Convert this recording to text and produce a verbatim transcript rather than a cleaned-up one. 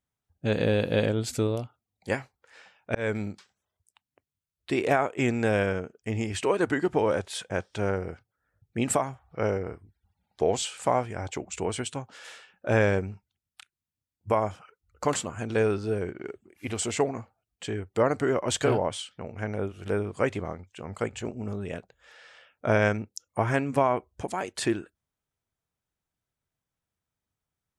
af, af alle steder. Ja. Um, det er en, uh, en historie, der bygger på, at, at uh, min far, uh, vores far, jeg har to storesøstre, uh, var kunstner. Han lavede uh, illustrationer til børnebøger og skrev ja. også nogle. Han havde lavet rigtig mange, omkring to hundrede i alt. Um, og han var på vej til